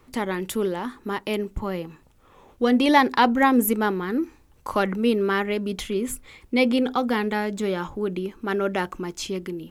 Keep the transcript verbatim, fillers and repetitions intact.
Tarantula, ma en poem. Wuon Dylan, Abram Zimmerman, kod min mare Beatrice ne gin oganda Jo-Yahudi manodak machiegni.